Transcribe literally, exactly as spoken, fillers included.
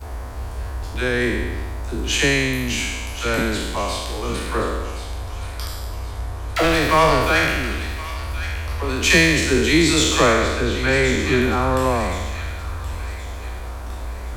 Today, the change that is possible is forever. Heavenly Father, thank you for the change that Jesus Christ has made in our lives.